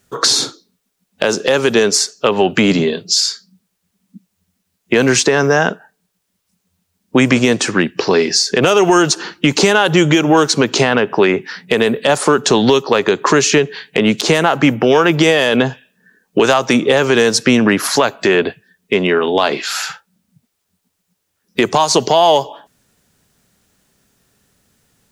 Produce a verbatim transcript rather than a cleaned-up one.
works as evidence of obedience. You understand that? We begin to replace. In other words, you cannot do good works mechanically in an effort to look like a Christian, and you cannot be born again without the evidence being reflected in your life. The Apostle Paul